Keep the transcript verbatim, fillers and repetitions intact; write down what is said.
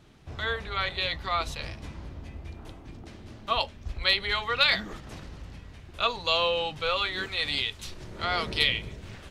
Where do I get across at? Oh, maybe over there. Hello, Bill, you're an idiot. Okay.